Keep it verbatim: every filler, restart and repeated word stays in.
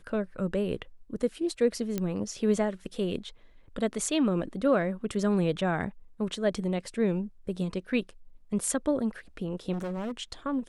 Kark obeyed. With a few strokes of his wings, he was out of the cage, but at the same moment the door, which was only ajar, and which led to the next room, began to creak, and supple and creeping came the large tom